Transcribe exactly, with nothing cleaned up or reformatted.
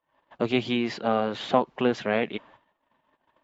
Okay, he's uh sockless, right?